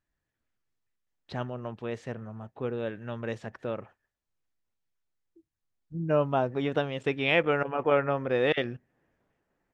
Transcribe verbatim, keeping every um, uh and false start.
Chamo, no puede ser, no me acuerdo el nombre de ese actor. No me acu- yo también sé quién es, pero no me acuerdo el nombre de él.